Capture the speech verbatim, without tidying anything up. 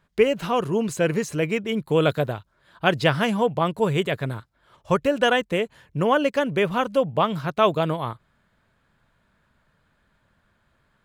ᱯᱮ ᱫᱷᱟᱣ room service ᱞᱟᱹᱜᱤᱫ ᱤᱧ ᱠᱚᱞ ᱟᱠᱟᱫᱟ ᱟᱨ ᱡᱟᱦᱟᱸᱭ ᱦᱚᱸ ᱵᱟᱝ ᱠᱚ ᱦᱮᱡ ᱟᱠᱟᱱᱟ ᱾ ᱦᱳᱴᱮᱞ ᱫᱟᱨᱟᱭᱛᱮ ᱱᱚᱶᱟ ᱞᱮᱠᱟᱱ ᱵᱮᱣᱦᱟᱨ ᱫᱚ ᱵᱟᱝ ᱦᱟᱛᱟᱣ ᱜᱟᱱᱚᱜᱼᱟ ᱾